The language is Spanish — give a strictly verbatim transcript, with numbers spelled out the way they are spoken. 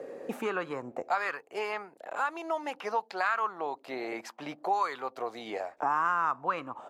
y fiel oyente. A ver, eh, a mí no me quedó claro lo que explicó el otro día. Ah, bueno,